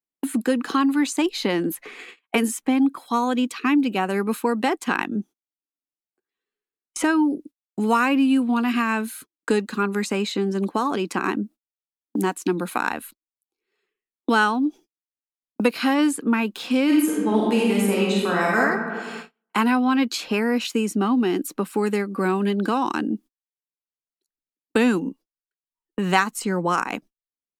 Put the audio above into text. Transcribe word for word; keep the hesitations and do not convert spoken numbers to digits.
have good conversations, and spend quality time together before bedtime. So why do you want to have good conversations and quality time? And that's number five. Well, because my kids won't be this age forever, and I want to cherish these moments before they're grown and gone. Boom. That's your why.